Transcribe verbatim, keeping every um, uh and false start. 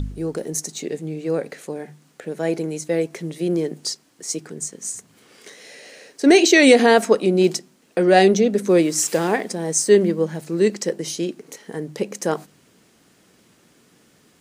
Yoga Institute of New York for providing these very convenient sequences. So make sure you have what you need around you before you start. I assume you will have looked at the sheet and picked up